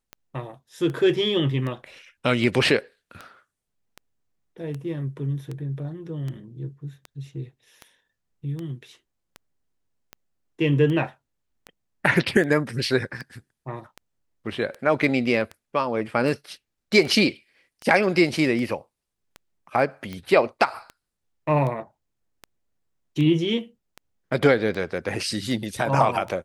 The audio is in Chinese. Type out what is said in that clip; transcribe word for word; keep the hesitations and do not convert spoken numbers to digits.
啊，是客厅用品吗？啊，也不是。带电不能随便搬动，也不是这些用品。电灯呐、电灯不是。啊，不是。那我给你点范围，反正电器，家用电器的一种，还比较大。哦，洗衣机。啊，对对对对对，洗衣机你猜到了哦，的。